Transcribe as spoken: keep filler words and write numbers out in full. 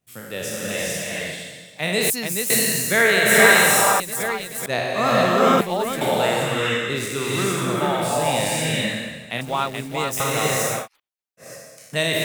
from destination. And this is, and this is very exciting. It's very exciting that the room ultimately is the room of all sin and why we miss God. Then